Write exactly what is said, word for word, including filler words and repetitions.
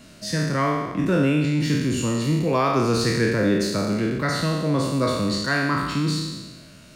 Central e também de instituições vinculadas à Secretaria de Estado de Educação, como as fundações Caia Martins,